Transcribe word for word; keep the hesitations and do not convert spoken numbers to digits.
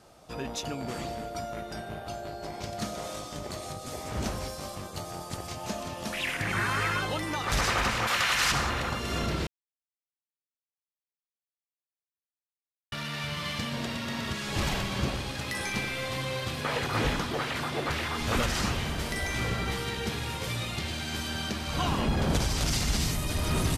펼치는군.